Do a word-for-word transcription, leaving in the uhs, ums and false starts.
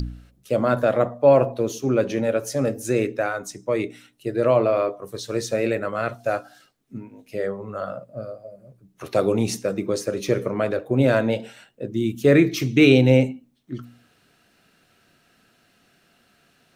chiamata Rapporto sulla generazione Z, anzi poi chiederò alla professoressa Elena Marta, mh, che è una uh, protagonista di questa ricerca ormai da alcuni anni, eh, di chiarirci bene il